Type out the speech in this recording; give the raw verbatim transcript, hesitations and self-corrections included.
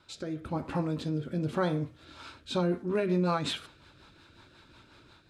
stayed quite prominent in the, in the frame. So really nice.